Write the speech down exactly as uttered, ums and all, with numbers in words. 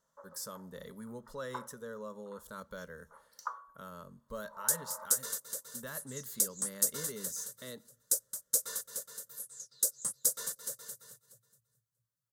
someday. We will play to their level, if not better. Um, but I just I, that midfield, man, it is and.